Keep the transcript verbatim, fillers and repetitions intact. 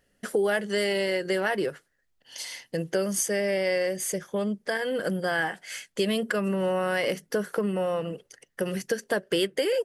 jugar de, de varios. Entonces se juntan, onda, tienen como estos como, como estos tapetes